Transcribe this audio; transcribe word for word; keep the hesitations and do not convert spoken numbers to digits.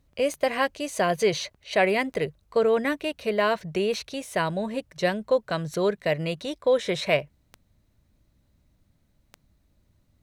इस तरह की साजिश, षड्यंत्र, कोरोना के खिलाफ देश की सामूहिक जंग को कमजोर करने की कोशिश है।